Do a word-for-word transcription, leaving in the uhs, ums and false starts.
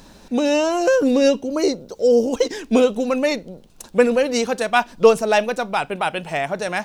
มือมือกูไม่โอ้ยมือกูมันไม่มันไม่ดีเข้าใจปะโดนสไลม์ก็จะบาดเป็นบาดเป็นแผลเข้าใจไหม